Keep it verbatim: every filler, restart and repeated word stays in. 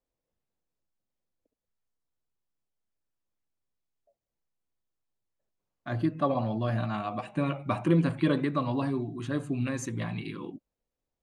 اكيد طبعا والله، انا بحترم بحترم تفكيرك جدا والله، وشايفه مناسب يعني.